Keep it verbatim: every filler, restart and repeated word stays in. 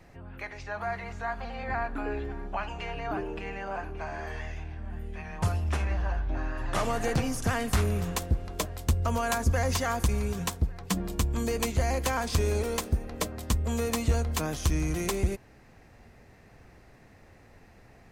Get this job, this a miracle. One gilly, one gilly, one one gilly, I'ma get this kind feeling. I'm on a special feeling. Baby, just cash it. Baby, just cash it.